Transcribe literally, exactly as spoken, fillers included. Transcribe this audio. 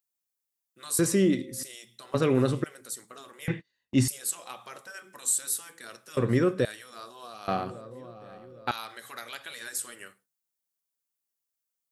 No sé si, si tomas alguna suplementación para dormir y si eso, aparte del proceso de quedarte dormido, te ha ayudado a, a mejorar la calidad de sueño.